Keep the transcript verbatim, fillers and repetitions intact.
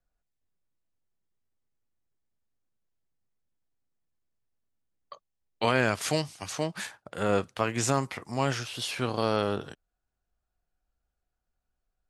Ouais, à fond, à fond. Euh, par exemple, moi, je suis sur, euh,